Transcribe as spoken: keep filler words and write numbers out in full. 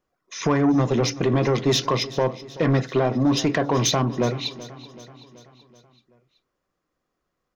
Fue uno de los primeros discos pop en mezclar música con samplers.